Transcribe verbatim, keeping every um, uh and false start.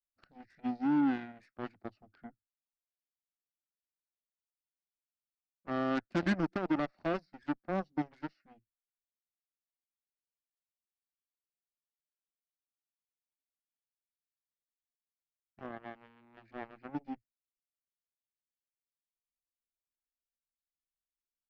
Je l'ai utilisé et je sais pas, j'ai pas son cul. Euh, quel est l'auteur de la phrase je pense donc je suis? Euh, je l'avais jamais dit.